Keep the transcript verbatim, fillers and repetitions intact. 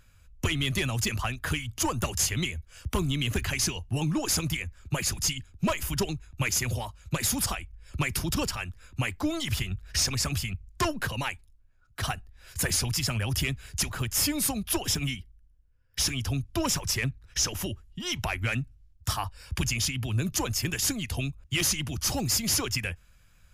背面电脑键盘可以转到前面，帮你免费开设网络商店，卖手机、卖服装、卖鲜花、卖蔬菜、卖土特产、卖工艺品，什么商品都可卖。看，在手机上聊天就可轻松做生意。生意通多少钱？首付一百元。它不仅是一部能赚钱的生意通，也是一部创新设计的